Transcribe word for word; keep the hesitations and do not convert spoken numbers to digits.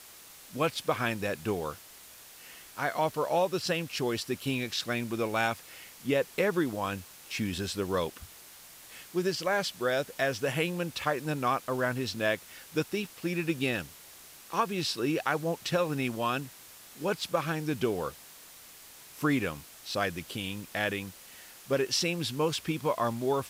What's behind that door? I offer all the same choice, the king exclaimed with a laugh, yet everyone chooses the rope. With his last breath, as the hangman tightened the knot around his neck, the thief pleaded again. Obviously, I won't tell anyone. What's behind the door? Freedom, sighed the king, adding, but it seems most people are more